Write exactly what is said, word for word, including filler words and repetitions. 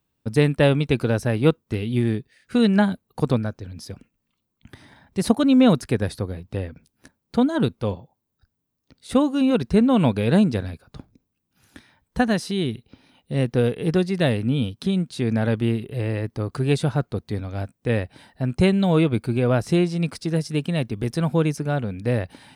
全体を見てくださいよっていう風なことになってるんですよ。でそこに目をつけた人がいて、となると将軍より天皇の方が偉いんじゃないかと。ただし、えー、と江戸時代に近中並び、えー、と公家諸法度っていうのがあって、あの天皇及び公家は政治に口出しできないという別の法律があるんで、